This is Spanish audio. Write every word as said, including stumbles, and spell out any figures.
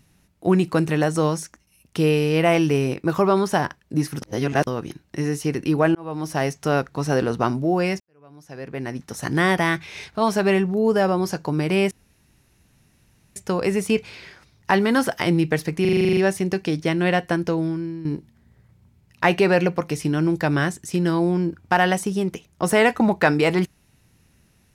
único entre las dos, que era el de, mejor vamos a disfrutar de Yola, todo bien. Es decir, igual no vamos a esta cosa de los bambúes, pero vamos a ver venaditos a Nara, vamos a ver el Buda, vamos a comer esto. Es decir, al menos en mi perspectiva siento que ya no era tanto un hay que verlo porque si no nunca más, sino un para la siguiente. O sea, era como cambiar el